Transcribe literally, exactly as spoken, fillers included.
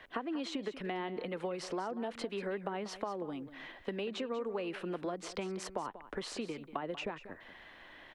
Having issued the command in a voice loud enough to be heard by his following, the Major rode away from the blood-stained spot, preceded by the tracker.